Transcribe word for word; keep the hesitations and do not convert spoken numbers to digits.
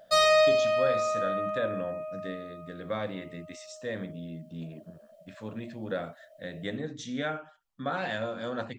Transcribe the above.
che ci può essere all'interno de- delle varie dei, dei sistemi di, di- di fornitura eh, di energia, ma è, è una